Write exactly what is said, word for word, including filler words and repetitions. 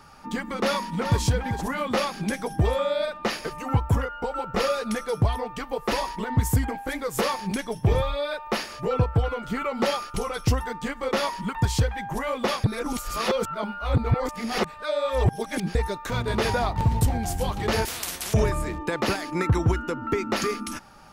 Give it up, lift the Chevy grill up, nigga, what? If you a Crip or a Blood, nigga, I don't give a fuck. Let me see them fingers up, nigga, what? Roll up on them, hit them up, pull that trigger, give it up, lift the Chevy grill up. And that who's uh, I'm unorthodox, oh, look at nigga cutting it up, tunes fucking it. Who is it? That black nigga with the big dick?